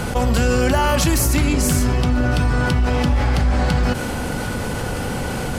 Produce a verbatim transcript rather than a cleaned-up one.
De la justice.